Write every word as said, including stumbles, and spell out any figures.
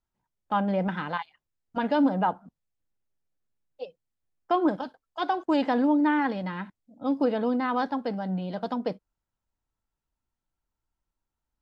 ตอนเรียนมหาลัยอะมันก็เหมือนแบบ ก็เหมือนก็ก็ต้องคุยกันล่วงหน้าเลยนะต้องคุยกันล่วงหน้าว่าต้องเป็นวันนี้แล้วก็ต้องไป